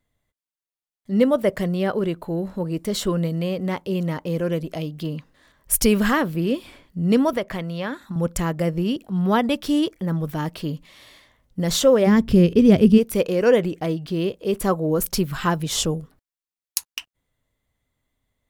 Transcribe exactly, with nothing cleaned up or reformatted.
Nĩ mũthekania ũrĩkũ ũgĩte show nene na ĩna eroreri aingĩ? Steve Harvey nĩ mũthekania, mũtangathi, mwandĩki na mũthaki. Na show yake ĩrĩa ĩgĩte eroreri aingĩ ĩtagwo Steve Harvey Show.